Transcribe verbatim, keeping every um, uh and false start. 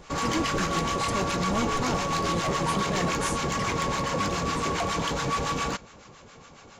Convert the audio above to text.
The woodpecker had taken no part in the little busy birds.